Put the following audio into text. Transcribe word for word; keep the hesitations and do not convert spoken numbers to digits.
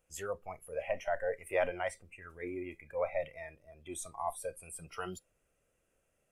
zero point for the head tracker. If you had a nice computer radio, you could go ahead and, and do some offsets and some trims.